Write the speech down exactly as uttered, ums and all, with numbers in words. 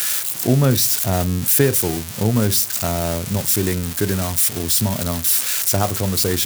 almost um, fearful, almost uh, not feeling good enough or smart enough to have a conversation